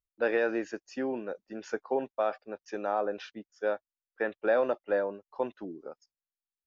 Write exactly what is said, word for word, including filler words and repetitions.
La realisaziun d'in secund parc naziunal en Svizra pren plaun a plaun conturas.